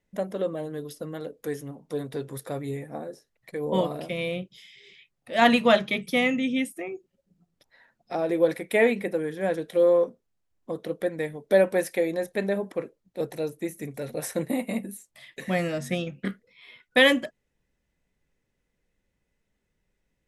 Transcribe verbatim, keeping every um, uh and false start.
Tanto los manes me gustan más, pues no, pues entonces busca viejas, qué Ok. bobada. Al igual que quién dijiste. Al igual que Kevin, que también se me hace otro, otro pendejo. Pero pues Kevin es pendejo por otras distintas razones. Bueno, sí. Pero ent-